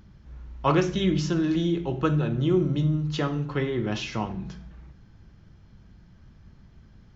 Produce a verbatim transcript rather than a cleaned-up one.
Auguste recently opened a new Min Chiang Kueh restaurant